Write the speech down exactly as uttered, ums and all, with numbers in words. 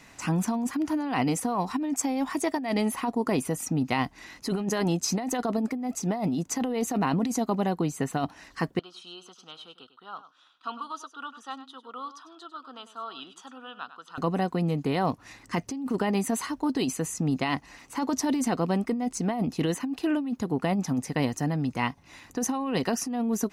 장성 삼 터널 안에서 화물차에 화재가 나는 사고가 있었습니다. 조금 전 이 진화 작업은 끝났지만 이 차로에서 마무리 작업을 하고 있어서 각별히 주의해서 지나셔야겠고요. 경부고속도로 부산 쪽으로 청주 부근에서 일 차로를 막고 작업을 하고 있는데요. 같은 구간에서 사고도 있었습니다. 사고 처리 작업은 끝났지만 뒤로 삼 킬로미터 구간 정체가 여전합니다. 또 서울 외곽순환고속도로